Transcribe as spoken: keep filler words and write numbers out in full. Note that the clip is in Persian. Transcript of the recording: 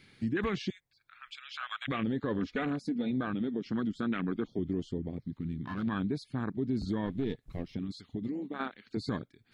دیده باشید. همچنان شنونده برنامه کاوشگر هستید و این برنامه با شما دوستان در مورد خودرو صحبت می‌کنیم. آقای مهندس فربد زاوه، کارشناس خودرو و اقتصاد.